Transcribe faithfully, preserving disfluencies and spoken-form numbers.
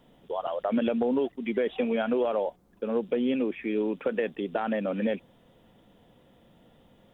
သွားတာပေါ့ဒါပေမဲ့လက်မုံတို့ခုဒီဘက်ရှင်ဝင်ရတို့ကတော့ကျွန်တော်တို့ပရင်းတို့ရွှေတို့ထွက်တဲ့ဒေသနဲ့တော့နည်းနည်း